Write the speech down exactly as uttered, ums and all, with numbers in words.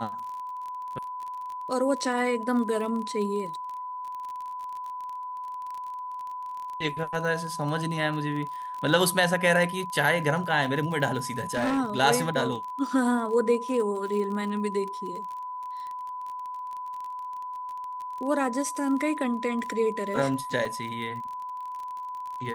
और वो चाय एकदम गरम चाहिए। देखा था, ऐसे समझ नहीं आया मुझे भी। मतलब उसमें ऐसा कह रहा है कि चाय गर्म कहाँ है, मेरे मुंह में डालो सीधा, चाय हाँ वही ग्लास में तो। डालो। हाँ वो देखी है, वो रील मैंने भी देखी है। वो राजस्थान का ही कंटेंट क्रिएटर है। गर्म चाय चाहिए। ये